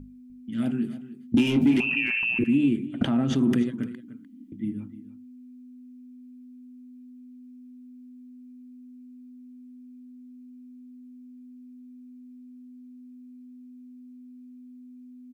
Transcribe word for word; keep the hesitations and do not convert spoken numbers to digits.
यार डीएपी भी अठारह सौ रुपए का देगा।